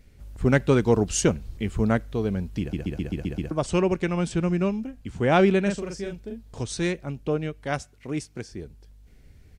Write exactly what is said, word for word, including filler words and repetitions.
Fue un acto de corrupción y fue un acto de mentira. Solo porque no mencionó mi nombre y fue hábil en eso, presidente. José Antonio Kast Riz, presidente.